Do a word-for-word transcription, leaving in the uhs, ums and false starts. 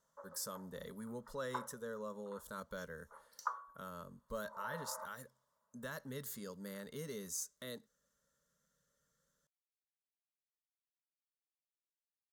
someday. We will play to their level, if not better. Um, but I just, I that midfield, man, it is, and